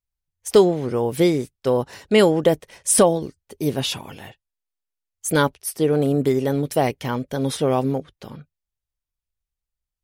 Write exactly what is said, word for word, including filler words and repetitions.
Stor och vit och med ordet sålt i versaler. Snabbt styr hon in bilen mot vägkanten och slår av motorn.